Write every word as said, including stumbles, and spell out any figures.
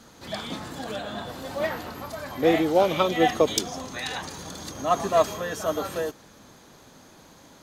Maybe one hundred copies. Not enough place on the face.